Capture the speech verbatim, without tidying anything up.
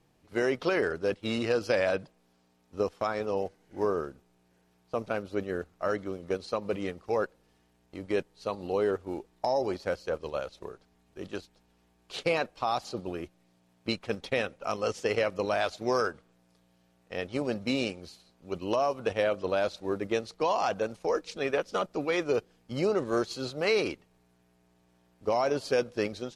very clear that he has had the final word. Sometimes when you're arguing against somebody in court, you get some lawyer who always has to have the last word. They just can't possibly be content unless they have the last word. And human beings would love to have the last word against God. Unfortunately, that's not the way the universe is made. God has said things in